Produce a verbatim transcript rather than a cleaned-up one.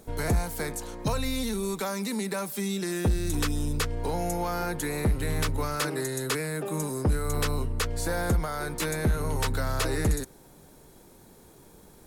Perfect, only you can give me that feeling. Oh, I drink, drink, one day, be cool, yo. Say, man,